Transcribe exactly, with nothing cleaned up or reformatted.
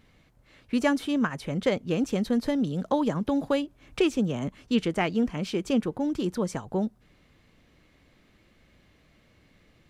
余江区马泉镇盐前村村民欧阳东辉这些年一直在鹰潭市建筑工地做小工。